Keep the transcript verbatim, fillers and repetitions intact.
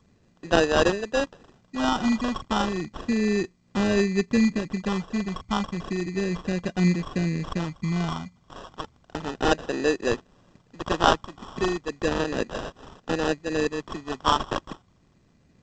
Well, I'm just like to, uh, the things that to go through this process to really start to understand yourself more. Uh, absolutely. Because I could see the done of it, and I've been able to the process.